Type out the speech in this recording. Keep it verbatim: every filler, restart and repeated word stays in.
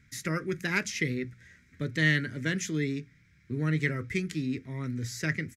Start with that shape, but then eventually we want to get our pinky on the second